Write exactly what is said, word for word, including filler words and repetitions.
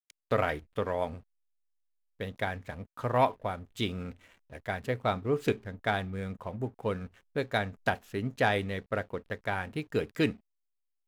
ไตร่ตรองเป็นการสังเคราะห์ความจริงและการใช้ความรู้สึกทางการเมืองของบุคคลเพื่อการตัดสินใจในปรากฏการณ์ที่เกิดขึ้น